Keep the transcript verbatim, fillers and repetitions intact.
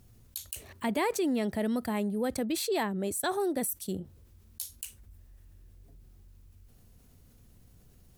A dajin Yankari muka hangi wata bishiya mai tsahon gaske.